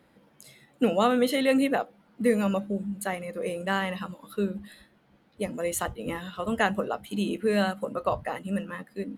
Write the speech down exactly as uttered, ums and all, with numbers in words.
หนูว่ามันไม่ใช่เรื่องที่แบบดึงเอามาภูมิใจในตัวเองได้นะคะหมอ คืออย่างบริษัท อย่างเงี้ยค่ะ เขาต้องการผลลัพธ์ที่ดีเพื่อผลประกอบการที่มันมากขึ้น